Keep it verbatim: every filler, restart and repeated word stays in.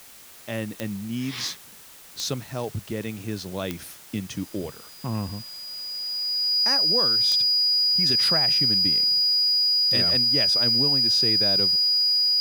and and needs some help getting his life into order. Uh-huh. At worst, he's a trash human being. And, yeah. and yes, I'm willing to say that of